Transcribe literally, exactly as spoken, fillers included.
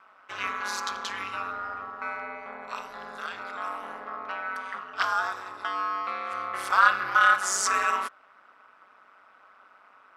Used to dream all night long. I find myself